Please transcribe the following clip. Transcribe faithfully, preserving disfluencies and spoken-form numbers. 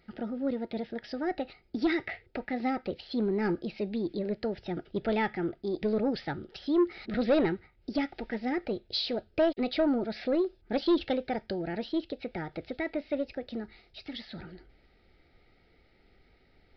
проговорювати, рефлексувати, як показати всім нам і собі, і литовцям, і полякам, і білорусам, всім грузинам, як показати, що те, на чому росли російська література, російські цитати, цитати з совєтського кіно, що це вже соромно.